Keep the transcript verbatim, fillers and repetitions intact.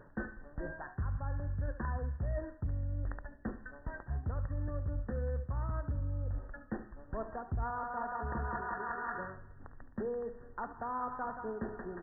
Yes, I have a little I L P. Nothing would do for me. But I thought I yes, I thought I